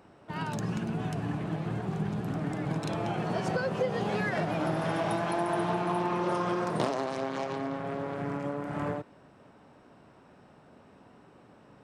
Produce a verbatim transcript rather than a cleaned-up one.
Let's go to the dirt.